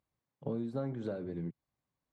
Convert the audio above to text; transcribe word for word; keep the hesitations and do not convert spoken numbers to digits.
O yüzden güzel benim için.